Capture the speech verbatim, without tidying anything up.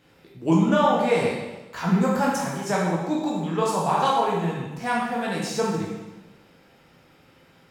못 나오게 강력한 자기장으로 꾹꾹 눌러서 막아버리는 태양 표면의 지점들입니다.